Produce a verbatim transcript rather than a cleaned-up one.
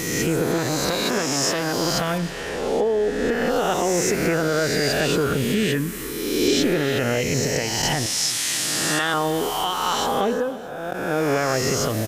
Say all the time. Or sixtieth anniversary special confusion. You're going to regenerate into David Tennant. Now, I don't know where I sit on this.